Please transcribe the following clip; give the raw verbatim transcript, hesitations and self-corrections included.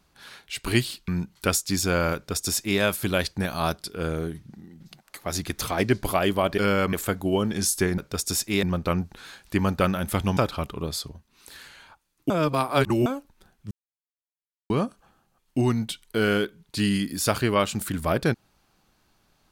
Sprich, dass dieser, dass das eher vielleicht eine Art äh, quasi Getreidebrei war, der äh, vergoren ist, den, dass das eher man dann, den man dann einfach noch hat oder so. Aber also, und äh, die Sache war schon viel weiter.